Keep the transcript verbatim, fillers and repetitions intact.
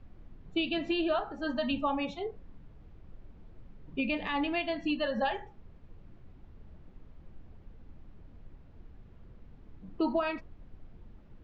So you can see here, this is the deformation. You can animate and see the result. two point